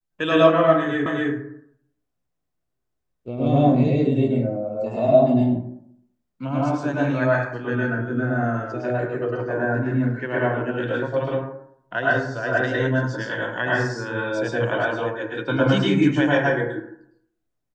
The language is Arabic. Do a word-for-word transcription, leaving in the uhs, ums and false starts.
ايه الاخبار عامل ايه؟ تمام، ايه الدنيا؟ زهقان منين؟ ما هو صدقني واحد كلنا كلنا زهق كده وطبعا الدنيا مكبر على دماغي بقالي فترة. عايز عايز أي مكان، عايز آه، أسافر، عايز أروح حتة. طب ما تيجي نشوف أي حاجة كده.